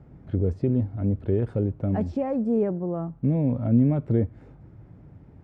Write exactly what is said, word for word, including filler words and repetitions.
пригласили, они приехали там. А чья идея была? Ну, аниматоры